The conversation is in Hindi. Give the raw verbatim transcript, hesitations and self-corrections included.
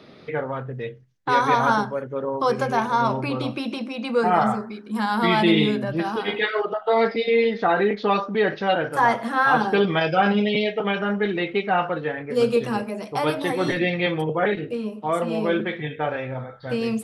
करवाते थे कि हाँ अभी हाँ हाथ हाँ, ऊपर करो, होता था, कंटिन्यू हाँ, वो पीटी करो। पीटी पीटी बोलते हैं हाँ, उसको, पीटी, हाँ हमारे भी पीटी, होता था, जिससे हाँ। क्या होता था कि शारीरिक स्वास्थ्य भी अच्छा रहता था। सा- आजकल हाँ, मैदान ही नहीं है तो मैदान पे लेके कहाँ पर जाएंगे लेके बच्चे कहाँ को? के जाए, तो अरे बच्चे को भाई। दे देंगे मोबाइल, सेम और मोबाइल सेम पे खेलता रहेगा बच्चा सेम। फिर।